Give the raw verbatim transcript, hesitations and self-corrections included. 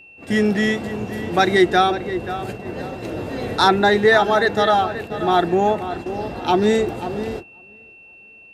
কিন্দি বাড়িয়াইতাম আর নাইলে আমারে তারা মারবো। আমি